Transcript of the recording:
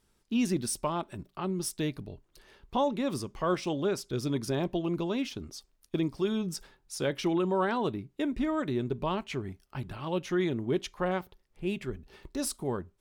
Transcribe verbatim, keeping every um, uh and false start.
Easy to spot and unmistakable. Paul gives a partial list as an example in Galatians. It includes sexual immorality, impurity and debauchery, idolatry and witchcraft, hatred, discord,